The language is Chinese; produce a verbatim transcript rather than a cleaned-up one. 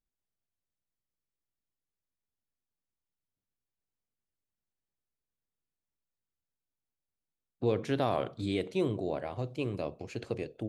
我知道也订过，然后订的不是特别多。